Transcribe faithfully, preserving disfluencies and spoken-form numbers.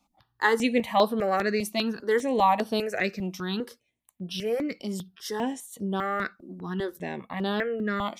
as you can tell from a lot of these things, there's a lot of things I can drink. Gin is just not one of them. And I'm not